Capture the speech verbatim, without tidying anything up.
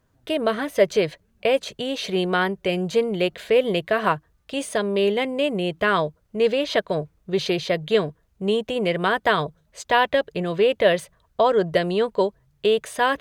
के महासचिव H E श्रीमान तेनजिन लेकफ़ेल ने कहा कि सम्मेलन ने नेताओं, निवेशकों, विशेषज्ञों, नीति निर्माताओं, स्टार्टअप इनोवेटर्स और उद्यमियों को एक साथ